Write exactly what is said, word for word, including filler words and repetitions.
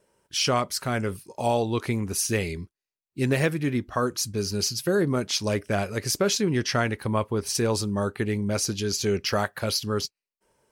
shops kind of all looking the same. In the heavy duty parts business, it's very much like that. Like, especially when you're trying to come up with sales and marketing messages to attract customers,